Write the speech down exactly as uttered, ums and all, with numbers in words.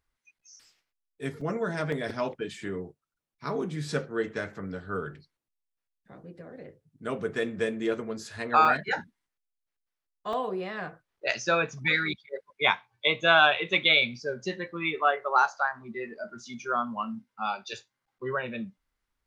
If one were having a health issue, how would you separate that from the herd? Probably dart it. No, but then then the other ones hang around. Uh, yeah. Oh yeah. Yeah. So it's very careful. Yeah. It's uh it's a game. So typically, like the last time we did a procedure on one, uh, just we weren't even